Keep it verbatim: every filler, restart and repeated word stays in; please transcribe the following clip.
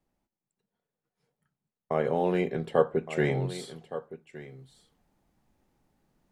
I only interpret dreams. I only interpret dreams.